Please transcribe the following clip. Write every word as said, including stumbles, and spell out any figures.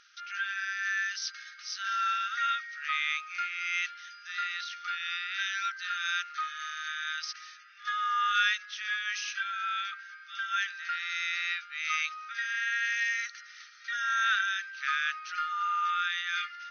Stress, suffering in this wilderness, mine to show by living faith, man can triumph